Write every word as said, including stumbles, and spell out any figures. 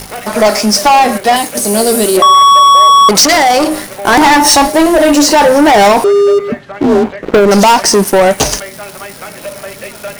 Productions five back with another video. And today, I have something that I just got in the mail. Put an unboxing for.